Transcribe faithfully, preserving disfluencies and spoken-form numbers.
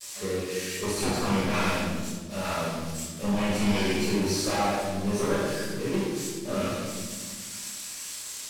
which was two twenty-nine. Um, in nineteen eighty-two, Scott Mizarek, maybe? Uh,